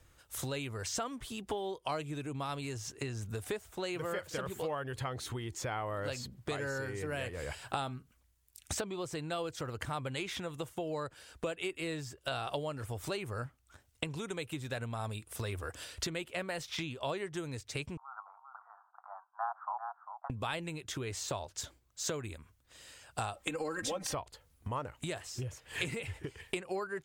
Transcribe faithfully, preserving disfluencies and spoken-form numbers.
flavor. Some people argue that umami is, is the fifth flavor. The fifth, there are people, four on your tongue, sweet, sour, like spicy, bitters, right? Yeah, yeah, yeah. Um, some people say no, it's sort of a combination of the four, but it is uh, a wonderful flavor, and glutamate gives you that umami flavor. To make M S G, all you're doing is taking and binding it to a salt, sodium. Uh, in order to one salt, mono. Yes. Yes. in, in order